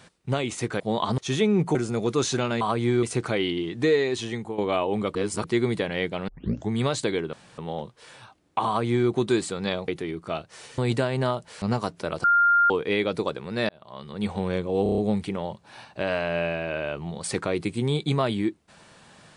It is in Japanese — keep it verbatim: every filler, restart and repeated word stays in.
ない世界。このあの主人公のことを知らないああいう世界で主人公が音楽で去っていくみたいな映画の僕見ましたけれども、ああいうことですよね。というか、その偉大ななかったら映画とかでもね、あの日本映画黄金期の、えー、もう世界的に今言う